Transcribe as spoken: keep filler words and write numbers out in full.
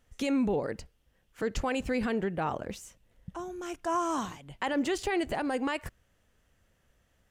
skimboard for twenty-three hundred dollars. Oh my God. And I'm just trying to, th- I'm like, my